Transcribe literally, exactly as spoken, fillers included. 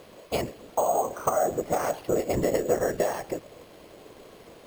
and all cards attached to it into his or her deck.